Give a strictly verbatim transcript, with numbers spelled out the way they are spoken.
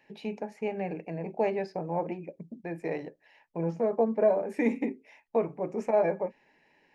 Chito así en el en el cuello, eso no abriga, decía ella. Uno se lo compraba así, por por tú sabes, por